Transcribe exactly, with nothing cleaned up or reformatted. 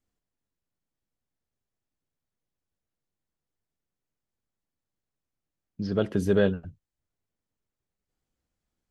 زبالة الزبالة.